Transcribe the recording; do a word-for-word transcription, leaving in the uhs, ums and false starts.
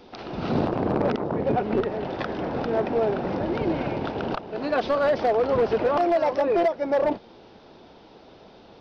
Me acuerdo. Tenés la soga esa, boludo, que se te va. Tengo la campera que me rompe.